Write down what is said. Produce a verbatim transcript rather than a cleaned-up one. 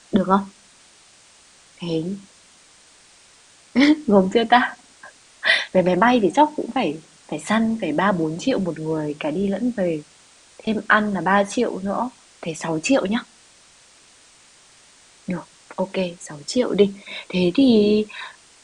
Được không? Thế gồm chưa ta? Vé máy bay thì chắc cũng phải phải săn phải ba bốn triệu một người cả đi lẫn về. Thêm ăn là ba triệu nữa. Thế sáu triệu nhá. Được. Ok, sáu triệu đi. Thế thì